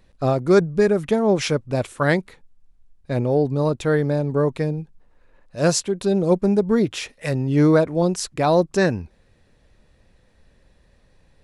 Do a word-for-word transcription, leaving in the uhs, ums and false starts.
"A good bit of generalship, that, Frank," an old military man broke in. "Esterton opened the breach, and you at once galloped in."